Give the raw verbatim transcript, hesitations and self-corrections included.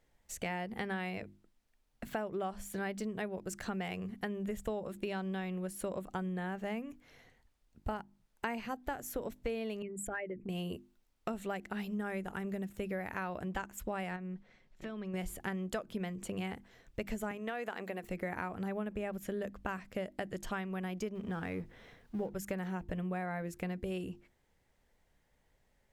scared and I felt lost and I didn't know what was coming, and the thought of the unknown was sort of unnerving. But I had that sort of feeling inside of me of like, I know that I'm going to figure it out, and that's why I'm filming this and documenting it, because I know that I'm going to figure it out, and I want to be able to look back at, at the time when I didn't know what was going to happen and where I was going to be.